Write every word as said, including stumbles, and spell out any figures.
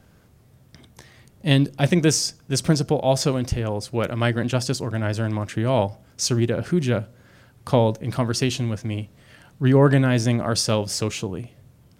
And I think this, this principle also entails what a migrant justice organizer in Montreal, Sarita Ahuja, called in conversation with me, reorganizing ourselves socially.